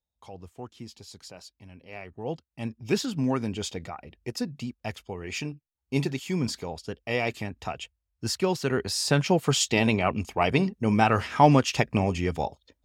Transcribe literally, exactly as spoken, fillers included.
called The Four Keys to Success in an A I World. And this is more than just a guide. It's a deep exploration into the human skills that A I can't touch, the skills that are essential for standing out and thriving, no matter how much technology evolves.